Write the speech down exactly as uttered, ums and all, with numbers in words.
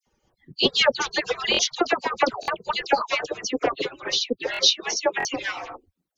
И не просто говорить, что такой подход будет охватывать и проблему расщепляющегося материала.